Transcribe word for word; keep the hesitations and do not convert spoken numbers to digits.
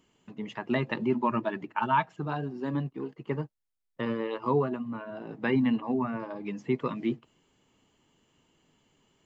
انت مش هتلاقي تقدير بره بلدك، على عكس بقى زي ما انت قلت كده. آه، هو لما باين ان هو جنسيته امريكي